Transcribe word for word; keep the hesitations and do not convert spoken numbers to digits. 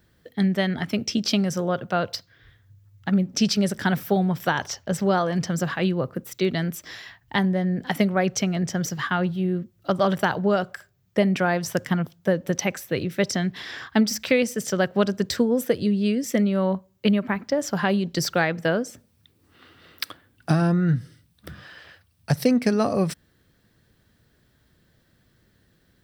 And then I think teaching is a lot about, I mean, teaching is a kind of form of that as well in terms of how you work with students. And then I think writing in terms of how you, a lot of that work then drives the kind of the, the text that you've written. I'm just curious as to like, what are the tools that you use in your in your practice, or how you describe those? Um, I think a lot of